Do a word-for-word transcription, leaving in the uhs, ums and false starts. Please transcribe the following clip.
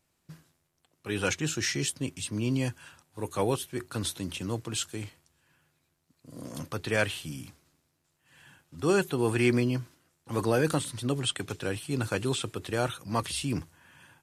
произошли существенные изменения в руководстве Константинопольской патриархии. До этого времени во главе Константинопольской патриархии находился патриарх Максим,